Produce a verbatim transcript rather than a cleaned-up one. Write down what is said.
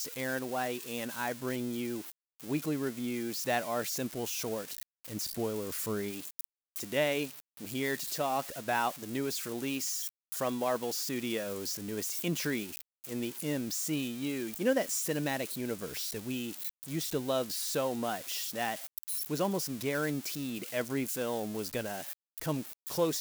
Aaron White, and I bring you weekly reviews that are simple, short, and spoiler-free. Today, I'm here to talk about the newest release from Marvel Studios, the newest entry in the M C U. You know that cinematic universe that we used to love so much, that was almost guaranteed every film was gonna come close